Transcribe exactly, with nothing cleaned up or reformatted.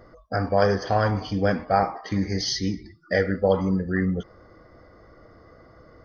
And by the time he went back to his seat, everybody in the room was